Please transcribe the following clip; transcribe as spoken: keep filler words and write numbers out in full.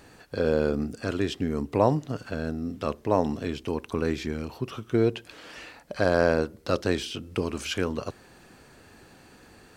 Uh, er is nu een plan en dat plan is door het college goedgekeurd. Uh, dat is door de verschillende